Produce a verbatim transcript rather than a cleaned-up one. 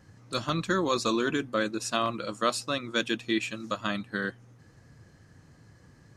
The hunter was alerted by the sound of rustling vegetation behind her.